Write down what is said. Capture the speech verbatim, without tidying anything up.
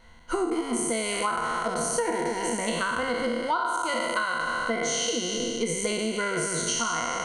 Who can say what absurdities may happen if it once gets out that she is Lady Rose's child?